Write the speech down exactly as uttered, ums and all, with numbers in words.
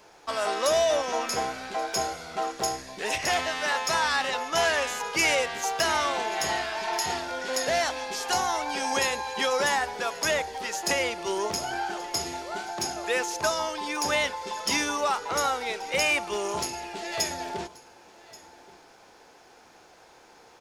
Alone. Everybody must get stoned. They'll stone you when you're at the breakfast table. They'll stone you when you are young and able.